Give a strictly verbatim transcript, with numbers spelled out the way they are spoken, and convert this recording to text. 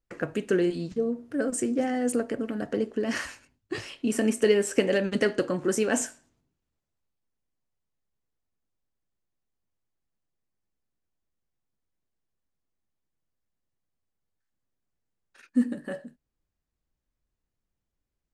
capítulo y yo, pero sí, ya es lo que dura una película. Y son historias generalmente autoconclusivas.